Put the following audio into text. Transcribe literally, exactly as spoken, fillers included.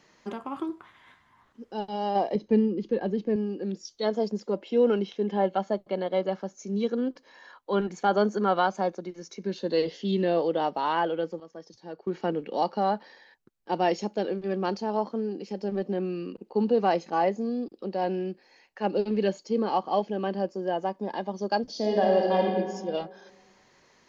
unterbrochen? Äh, ich bin, ich bin, also ich bin im Sternzeichen Skorpion und ich finde halt Wasser generell sehr faszinierend. Und es war sonst immer, war es halt so dieses typische Delfine oder Wal oder sowas, was ich total cool fand und Orca. Aber ich habe dann irgendwie mit Manta-Rochen, ich hatte mit einem Kumpel, war ich reisen und dann kam irgendwie das Thema auch auf und er meinte halt so, ja, sag mir einfach so ganz schnell deine drei Lieblingstiere.